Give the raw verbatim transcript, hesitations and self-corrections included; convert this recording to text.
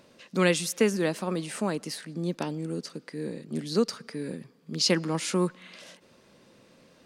dont la justesse de la forme et du fond a été soulignée par nul autre que, nuls autres que Michel Blanchot